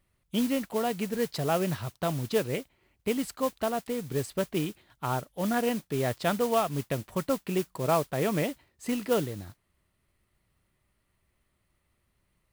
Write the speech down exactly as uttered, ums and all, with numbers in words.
ᱤᱧᱨᱮᱱ ᱠᱚᱲᱟ ᱜᱤᱫᱽᱨᱟᱹ ᱪᱟᱞᱟᱣᱮᱱ ᱦᱟᱯᱛᱟ ᱢᱩᱪᱟᱹᱫ ᱨᱮ ᱴᱮᱞᱤᱥᱠᱳᱯ ᱛᱟᱞᱟᱛᱮ ᱵᱨᱤᱦᱚᱥᱯᱚᱛᱤ ᱟᱨ ᱚᱱᱟᱨᱮᱱ ᱯᱮᱭᱟ ᱪᱟᱸᱫᱳᱣᱟᱜ ᱢᱤᱫᱴᱟᱝ ᱯᱷᱳᱴᱳ ᱠᱞᱤᱠ ᱠᱚᱨᱟᱣ ᱛᱟᱭᱚᱢᱮ ᱥᱤᱞᱜᱟᱹᱣ ᱞᱮᱱᱟ ᱾